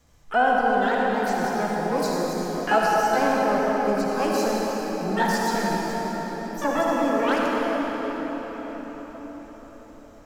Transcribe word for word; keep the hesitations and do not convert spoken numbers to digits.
of the United Nations definitions of sustainable education must change. So whether we like